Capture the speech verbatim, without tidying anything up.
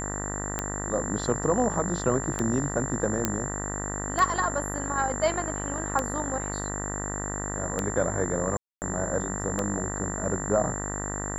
لا مش شرط، طالما محدش رماكي في النيل فانتي تمام يعني. لا لا بس المه... دايما الحلوين حظهم وحش. يعني اقول لك على حاجه، لو انا معايا آلة زمان ممكن ارجع